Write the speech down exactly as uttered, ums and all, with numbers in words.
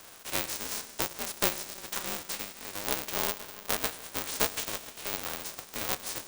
cases, open spaces between T and one jaw are the perception of canines of the opposite